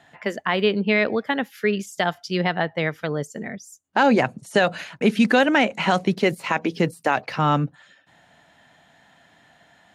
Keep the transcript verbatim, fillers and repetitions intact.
because I didn't hear it. What kind of free stuff do you have out there for listeners? Oh, yeah. So if you go to my healthy kids happy kids dot com